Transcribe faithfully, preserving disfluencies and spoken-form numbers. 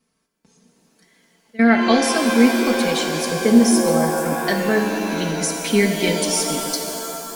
There are also brief quotations within the score from Edvard Grieg's Peer Gynt suite.